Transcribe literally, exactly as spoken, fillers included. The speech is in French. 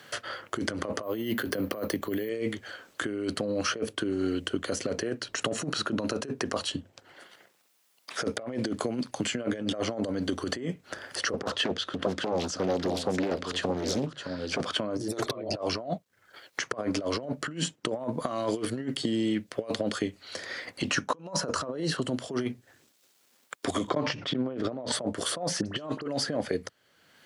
que t'aimes pas Paris, que t'aimes pas tes collègues, que ton chef te, te casse la tête, tu t'en fous parce que dans ta tête, t'es parti. Ça te permet de com- continuer à gagner de l'argent, d'en mettre de côté. Si tu vas partir, parce que ton plan, ça a l'air de ressembler à partir en Asie, tu vas partir en Asie, tu pars avec de l'argent, tu pars avec de l'argent, plus tu auras un, un revenu qui pourra te rentrer. Et tu commences à travailler sur ton projet. Pour que quand tu t'y mets vraiment à cent pour cent, c'est bien de te lancer en fait.